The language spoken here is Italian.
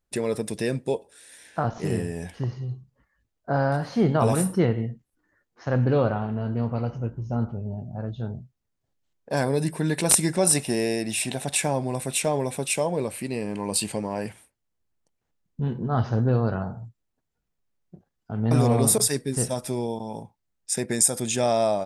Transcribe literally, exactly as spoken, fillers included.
siamo da tanto tempo Ah, sì, e sì, sì. Eh, sì, no, alla f- volentieri. Sarebbe l'ora, ne abbiamo parlato per così tanto, e hai ragione. è una di quelle classiche cose che dici la facciamo, la facciamo, la facciamo e alla fine non la si fa mai. Mm, no, sarebbe ora. Allora, non so Almeno, se hai sì. pensato, se hai pensato già